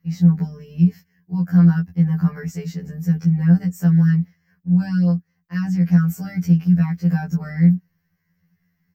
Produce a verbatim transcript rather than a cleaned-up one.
foundational belief will come up in the conversations. And so to know that someone will, as your counselor, take you back to God's word